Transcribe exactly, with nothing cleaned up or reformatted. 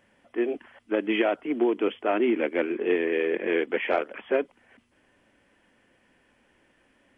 لە دژاتی بۆ دۆستانی لەگەڵ بەشار ئەسەد